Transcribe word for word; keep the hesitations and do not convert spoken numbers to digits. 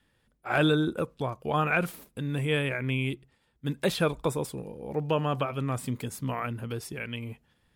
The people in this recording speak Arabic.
على الإطلاق. وأنا أعرف إن هي يعني من أشهر القصص، وربما بعض الناس يمكن سمعوا عنها، بس يعني